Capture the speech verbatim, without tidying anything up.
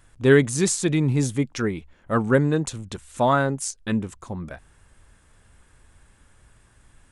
There existed in his victory a remnant of defiance and of combat.